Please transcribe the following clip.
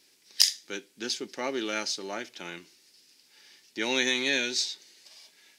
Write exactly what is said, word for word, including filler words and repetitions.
But this would probably last a lifetime. The only thing is,